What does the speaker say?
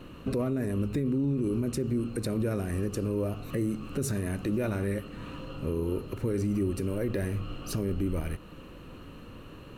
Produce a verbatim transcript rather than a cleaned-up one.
သွားလိုက်ရင်မသိဘူးလို့မှတ်ချက်ပြုအကြောင်းကြားလာရင်လည်းကျွန်တော်ကအဲ့သက်ဆိုင်ရာတင်ပြလာတဲ့ဟိုအဖွဲ့အစည်းတွေကိုကျွန်တော်အဲ့တိုင်းဆောင်ရွက်ပေးပါတယ်